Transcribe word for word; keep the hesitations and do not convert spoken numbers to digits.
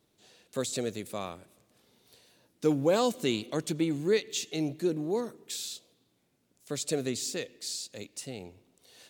First Timothy five. The wealthy are to be rich in good works. First Timothy six eighteen.